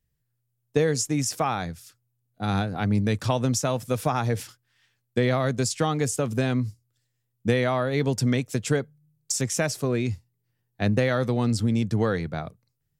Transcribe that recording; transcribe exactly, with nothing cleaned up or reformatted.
there's these five. Uh, I mean, they call themselves the five. They are the strongest of them. They are able to make the trip successfully, and they are the ones we need to worry about.